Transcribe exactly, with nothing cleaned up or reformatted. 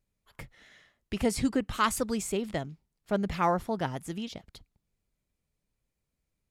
because who could possibly save them from the powerful gods of Egypt?